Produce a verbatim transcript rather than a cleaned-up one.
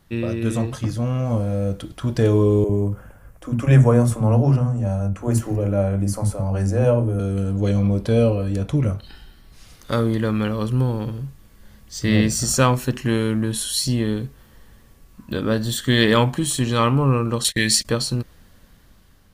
Bah, deux ans de Et prison, euh, tout tout est au... tout- tous les voyants sont dans le rouge, hein. Il y a, tout est sous la licence en réserve, euh, voyant moteur, euh, il y a tout là. ah oui, là malheureusement, euh, c'est Ouais. c'est ça en fait le, le souci euh, de, bah, de ce que et en plus généralement lorsque ces personnes